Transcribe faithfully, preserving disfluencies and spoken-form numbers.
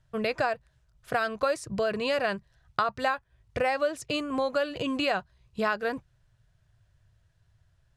भोंवडेकार François बर्नियरान आपल्या travels in Mughal India ह्या ग्रंथ